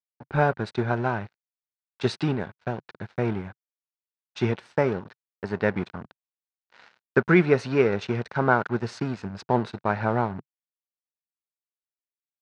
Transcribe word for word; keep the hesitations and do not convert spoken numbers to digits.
a purpose to her life. Justina felt a failure. She had failed as a debutante. The previous year she had come out with a season sponsored by her aunt.